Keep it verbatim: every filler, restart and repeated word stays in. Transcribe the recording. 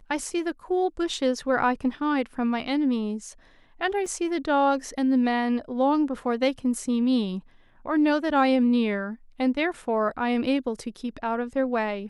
I see the cool bushes where I can hide from my enemies, and I see the dogs and the men long before they can see me, or know that I am near, and therefore I am able to keep out of their way.